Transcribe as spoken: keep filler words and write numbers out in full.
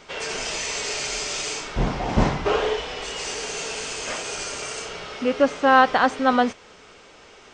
Dito sa taas naman